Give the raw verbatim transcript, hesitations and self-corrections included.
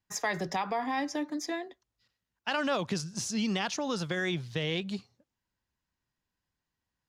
As far as the top bar hives are concerned? I don't know, because see, natural is a very vague